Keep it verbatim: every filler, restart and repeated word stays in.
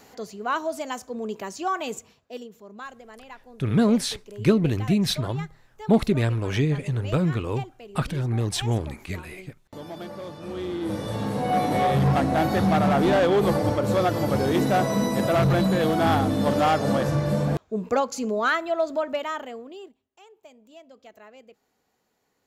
y bajos en las comunicaciones, el informar de manera Toen Mills Gilbert in dienst nam, mocht hij bij hem logeren in een bungalow achter een Mills woning gelegen. Impactantes para la vida de uno como persona, como periodista, estar al frente de una jornada como esta. Un próximo año los volverá a reunir, entendiendo que a través de